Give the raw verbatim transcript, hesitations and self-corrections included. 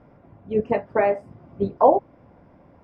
You can press the O